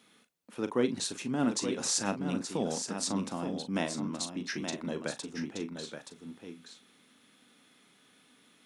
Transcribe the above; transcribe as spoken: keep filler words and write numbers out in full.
For the greatness of humanity, a saddening thought that sometimes men must be treated no better than pigs.